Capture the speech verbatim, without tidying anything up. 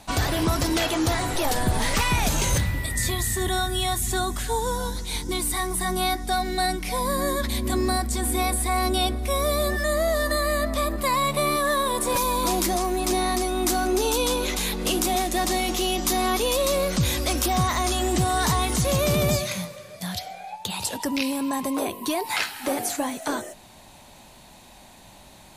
나를 모두 내게 맡겨. 미칠수록 you're so cool. 늘 상상했던 만큼 더 멋진 세상의 끝 눈앞에 다가오지. 궁금이 나는 거니 네 대답을 기다린 내가 아닌 거 알지. 지금 너를 get it. 조금 위험하단 얘긴 That's right up.